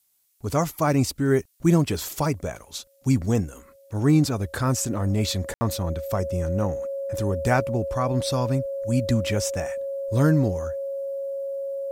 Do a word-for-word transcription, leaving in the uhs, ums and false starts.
With our fighting spirit, we don't just fight battles, we win them. Marines are the constant our nation counts on to fight the unknown. And through adaptable problem solving, we do just that. Learn more